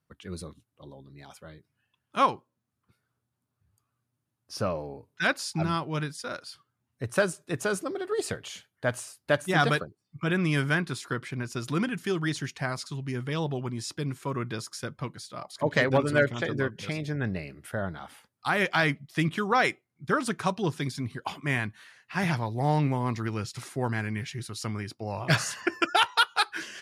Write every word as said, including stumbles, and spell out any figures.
which it was a, a Alolan Meowth, right? Oh. So that's I'm, not what it says. It says it says limited research. That's that's yeah, the difference. but but in the event description, it says limited field research tasks will be available when you spin photo discs at Pokestops. Okay, well then they're cha- they're changing the name. Fair enough. I I think you're right. There's a couple of things in here. Oh man, I have a long laundry list of formatting issues with some of these blogs.